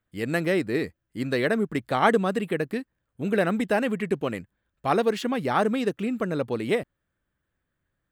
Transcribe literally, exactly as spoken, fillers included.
என்னங்க இது! இந்த இடம் இப்படி காடு மாதிரி கிடக்கு, உங்கள நம்பி தானே விட்டுட்டு போனேன், பல வருஷமா யாருமே இத கிளீன் பண்ணல போலயே!